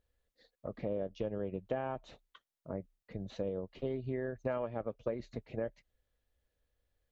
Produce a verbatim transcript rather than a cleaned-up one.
Okay, I've generated that. I can say okay here. Now I have a place to connect